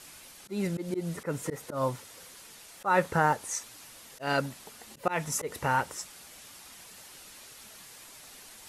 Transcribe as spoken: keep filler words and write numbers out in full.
These minions consist of five parts, um, five to six parts.